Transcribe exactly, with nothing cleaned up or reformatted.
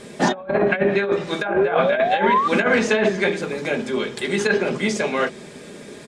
I deal with without a doubt that every whenever he says he's gonna do something, he's gonna do it. If he says he's gonna be somewhere.